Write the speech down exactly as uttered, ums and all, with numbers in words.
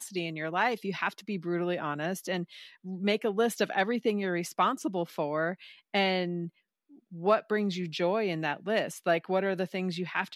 in your life, you have to be brutally honest and make a list of everything you're responsible for and what brings you joy in that list. Like, what are the things you have